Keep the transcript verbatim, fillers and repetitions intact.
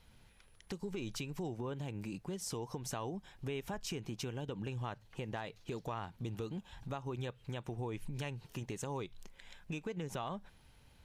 Thưa quý vị, Chính phủ vừa ban hành nghị quyết số không sáu về phát triển thị trường lao động linh hoạt, hiện đại, hiệu quả, bền vững và hội nhập nhằm phục hồi nhanh kinh tế xã hội. Nghị quyết nêu rõ